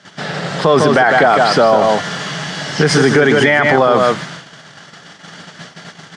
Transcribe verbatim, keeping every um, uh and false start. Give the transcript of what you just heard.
close, close it back, it back up. up. So this is a good example of